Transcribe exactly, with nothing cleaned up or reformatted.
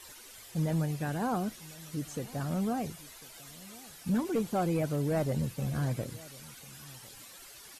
And then when he got out, he'd sit down and write. Nobody thought he ever read anything either.